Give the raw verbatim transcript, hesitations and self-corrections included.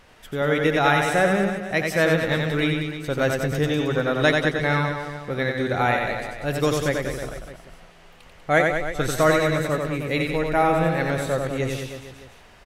So we already did the I seven, X seven, M three, so let's continue with an electric now. We're going to do the I X. Let's go spec this up. Alright, so the starting M S R P is eighty-four thousand, M S R P is